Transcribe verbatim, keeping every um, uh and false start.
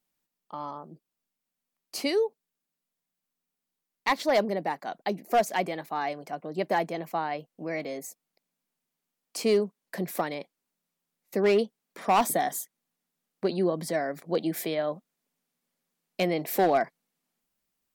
Um, two, actually, I'm going to back up. I, first, identify, and we talked about, you have to identify where it is. Two, confront it. Three, process what you observe, what you feel. And then four,